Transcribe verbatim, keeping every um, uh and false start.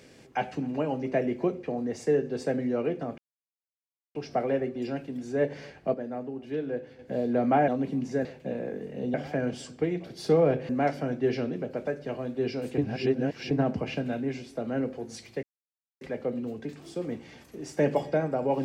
à tout le moins, on est à l'écoute, puis on essaie de s'améliorer. Tantôt, je parlais avec des gens qui me disaient « Ah, ben dans d'autres villes, euh, le maire, il y en a qui me disaient euh, « Il fait un souper, tout ça, euh, le maire fait un déjeuner. » Ben peut-être qu'il y aura un déjeuner dans la prochaine année, justement, là, pour discuter avec la communauté, tout ça, mais c'est important d'avoir une